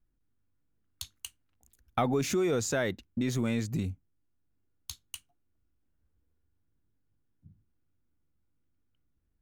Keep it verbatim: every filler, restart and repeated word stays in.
I go show your side dis Wednesday.